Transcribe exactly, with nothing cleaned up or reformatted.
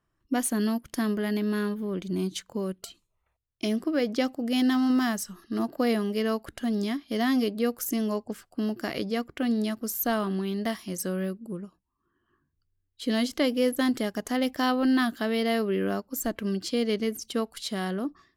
basa n'okutambula ne manvuuli n'ekikooti. Enkuba ejja kugenda mu maaso n'okweyongera okutonnya era ng'ejja okusinga okufukumuka ejja kutonnya ku ssaawa mwenda ez'olweggulo. Kino kitegeeza nti akatale ka bonna akabeerayo buli lwakusatu mu kyererezi ky'oku kyalo